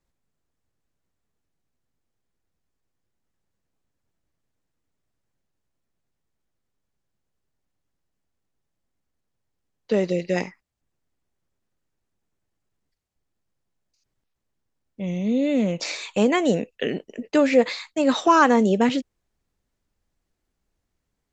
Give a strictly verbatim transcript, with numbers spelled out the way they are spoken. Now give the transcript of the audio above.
对对对，嗯，诶，那你，呃，就是那个画呢，你一般是